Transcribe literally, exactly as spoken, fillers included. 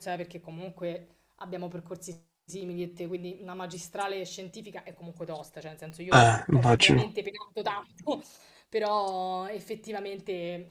perché comunque abbiamo percorsi simili e te, quindi una magistrale scientifica è comunque tosta, cioè nel senso io Eh, ho immagino. ovviamente penato tanto, però effettivamente